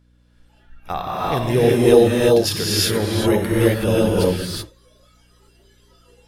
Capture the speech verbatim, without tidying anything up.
Ah, in the old mill district, there were great buildings.